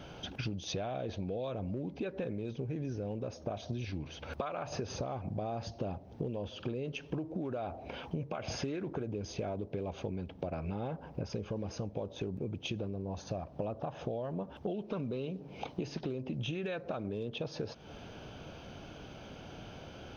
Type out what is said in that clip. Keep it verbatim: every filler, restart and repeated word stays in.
judiciais, mora, multa e até mesmo revisão das taxas de juros. Para acessar, basta o nosso cliente procurar um parceiro credenciado pela Fomento Paraná. Essa informação pode ser obtida na nossa plataforma ou também esse cliente diretamente acessar